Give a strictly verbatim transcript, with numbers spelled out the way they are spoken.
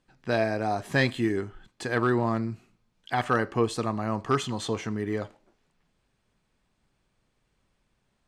that uh, thank you to everyone after I posted on my own personal social media.